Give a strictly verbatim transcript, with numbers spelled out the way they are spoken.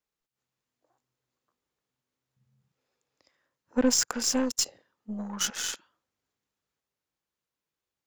рассказать можешь